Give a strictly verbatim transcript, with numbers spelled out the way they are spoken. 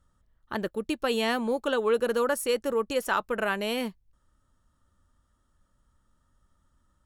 அந்த குட்டிப் பையன் மூக்குல ஒழுகுறதோட சேர்த்து ரொட்டிய சாப்பிடுறானே.